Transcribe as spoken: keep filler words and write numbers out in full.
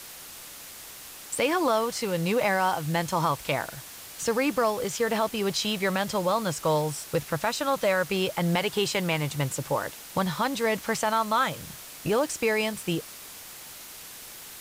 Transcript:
Say hello to a new era of mental health care. Cerebral is here to help you achieve your mental wellness goals with professional therapy and medication management support. one hundred percent online. You'll experience the